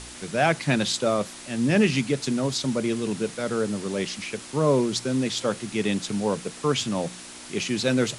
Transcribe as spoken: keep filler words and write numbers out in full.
that kind of stuff. And then as you get to know somebody a little bit better and the relationship grows, then they start to get into more of the personal issues. And there's